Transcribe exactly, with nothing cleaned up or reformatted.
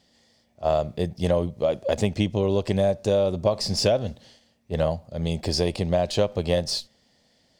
Um, it, you know, I, I think people are looking at uh, the Bucks in seven. You know, I mean, because they can match up against